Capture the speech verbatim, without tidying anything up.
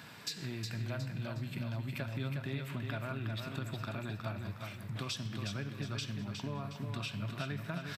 Eh, tendrán la, ubic la ubicación de Fuencarral, el distrito de Fuencarral del Pardo, dos en Villaverde, dos en Moncloa, dos en Hortaleza.